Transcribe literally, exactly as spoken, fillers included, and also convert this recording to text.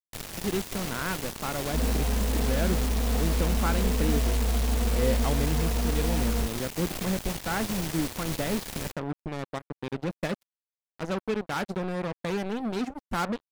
direcionada para o Web três ponto zero ou então para empresas, é, ao menos nesse primeiro momento. Né? De acordo com uma reportagem do Coindesk, nessa última quarta-feira, dia sete, as autoridades da União Europeia nem mesmo sabem